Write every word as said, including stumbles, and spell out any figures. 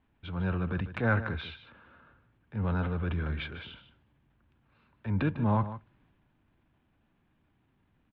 is wanneer hulle by die kerk is en wanneer hulle by die huis is. En dit maak